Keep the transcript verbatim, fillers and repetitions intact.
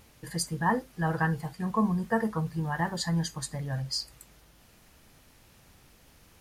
El festival, la organización comunica que continuará dos años posteriores.